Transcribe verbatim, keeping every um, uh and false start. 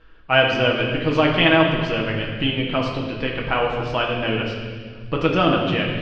I observe it because I can't help observing it, being accustomed to take a powerful slight of notice. But I don't object.